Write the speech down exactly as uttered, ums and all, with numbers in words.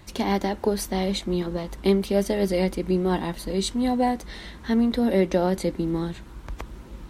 که ادب گسترش می‌یابد، امتیاز رضایت بیمار افزایش می‌یابد، همینطور ارجاعات بیمار.